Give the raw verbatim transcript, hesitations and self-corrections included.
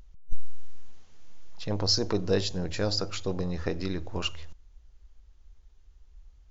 чем посыпать дачный участок чтобы не ходили кошки